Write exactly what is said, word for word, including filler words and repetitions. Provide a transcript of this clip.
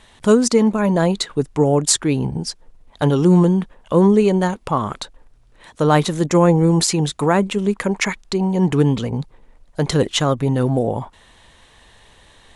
closed in by night with broad screens, and illumined only in that part, the light of the drawing-room seems gradually contracting and dwindling, until it shall be no more.